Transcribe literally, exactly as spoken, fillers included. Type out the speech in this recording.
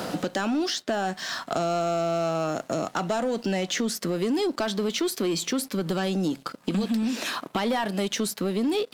Потому что э, оборотное чувство вины, у каждого чувства есть чувство двойник. И угу. вот полярное чувство вины